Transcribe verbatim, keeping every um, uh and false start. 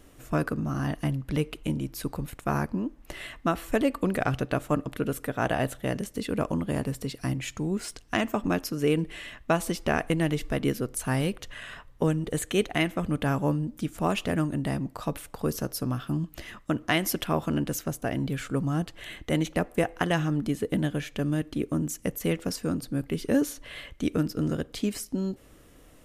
Folge mal einen Blick in die Zukunft wagen. Mal völlig ungeachtet davon, ob du das gerade als realistisch oder unrealistisch einstufst. Einfach mal zu sehen, was sich da innerlich bei dir so zeigt. Und es geht einfach nur darum, die Vorstellung in deinem Kopf größer zu machen und einzutauchen in das, was da in dir schlummert. Denn ich glaube, wir alle haben diese innere Stimme, die uns erzählt, was für uns möglich ist, die uns unsere tiefsten